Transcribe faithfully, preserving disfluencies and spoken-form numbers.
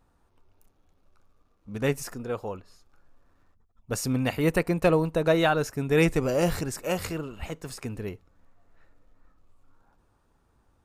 بداية اسكندرية خالص. بس من ناحيتك انت، لو انت جاي على اسكندرية تبقى اخر اخر حتة في اسكندرية.